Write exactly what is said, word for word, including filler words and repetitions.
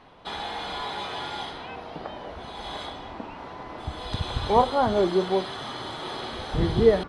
Орхан, где вот? Где?